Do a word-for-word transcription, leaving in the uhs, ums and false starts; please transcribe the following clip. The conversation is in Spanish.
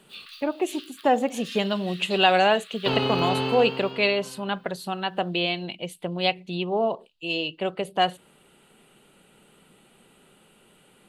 Creo que sí te estás exigiendo mucho. La verdad es que yo te conozco y creo que eres una persona también, este, muy activo y creo que estás